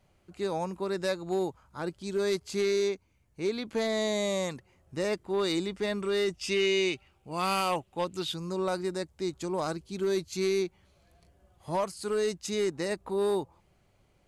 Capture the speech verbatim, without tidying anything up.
কে on করে দেখবো আর কি রয়েছে, এলিফ্যান্ট। দেখো এলিফ্যান্ট রয়েছে, ওয়াও কত সুন্দর লাগছে দেখতে। চলো আর কি রয়েছে, হর্স রয়েছে, দেখো